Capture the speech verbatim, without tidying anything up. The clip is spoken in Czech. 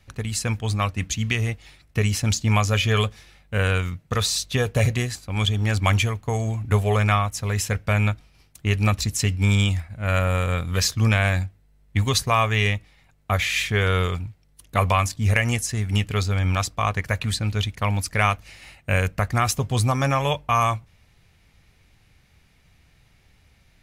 který jsem poznal, ty příběhy, který jsem s nima zažil. Prostě tehdy samozřejmě s manželkou dovolená celý srpen, třicet jedna dní ve slunné Jugoslávii až k albánské hranici vnitrozemím nazpátek, taky už jsem to říkal moc krát, tak nás to poznamenalo a